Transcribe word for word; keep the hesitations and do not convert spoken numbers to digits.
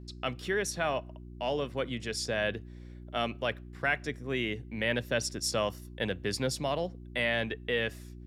I'm curious how all of what you just said um, like practically manifests itself in a business model, and if